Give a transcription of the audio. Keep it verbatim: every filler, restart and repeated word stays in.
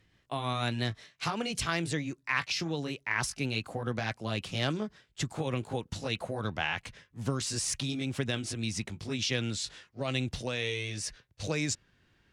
on how many times are you actually asking a quarterback like him to quote-unquote play quarterback versus scheming for them some easy completions, running plays, plays